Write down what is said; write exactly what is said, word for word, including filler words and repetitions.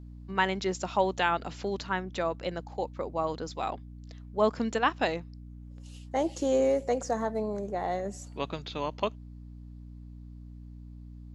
manages to hold down a full-time job in the corporate world as well. Welcome, Dolapo. Thank you. Thanks for having me, guys. Welcome to our podcast.